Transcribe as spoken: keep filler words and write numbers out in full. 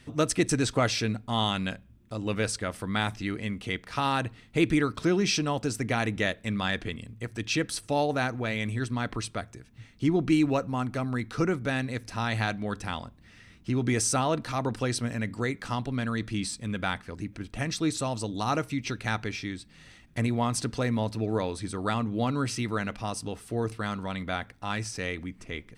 Let's get to this question on Laviska from Matthew in Cape Cod. Hey, Peter, clearly Shenault is the guy to get, in my opinion. If the chips fall that way, and here's my perspective, he will be what Montgomery could have been if Ty had more talent. He will be a solid Cobb replacement and a great complementary piece in the backfield. He potentially solves a lot of future cap issues, and he wants to play multiple roles. He's a round one receiver and a possible fourth round running back. I say we take